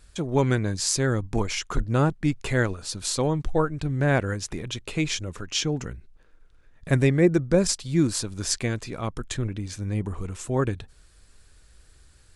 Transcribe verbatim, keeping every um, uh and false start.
Such a woman as Sarah Bush could not be careless of so important a matter as the education of her children, and they made the best use of the scanty opportunities the neighborhood afforded.